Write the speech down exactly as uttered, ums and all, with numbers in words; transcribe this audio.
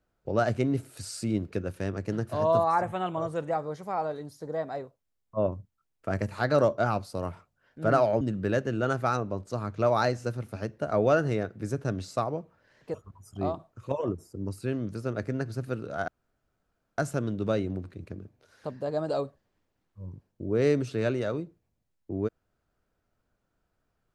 والله اكني في الصين كده، فاهم؟ اكنك في حته في اه عارف الصين. انا المناظر دي، بشوفها على الانستجرام، ايوه. اه. فكانت حاجه رائعه بصراحه. فلا امم. عموما من البلاد اللي انا فعلا بنصحك لو عايز تسافر في حته، اولا هي فيزتها مش صعبه. كده. المصريين اه. خالص، المصريين فيزا اكنك مسافر، اسهل من دبي ممكن كمان. طب ده جامد قوي. آه. ومش غاليه قوي.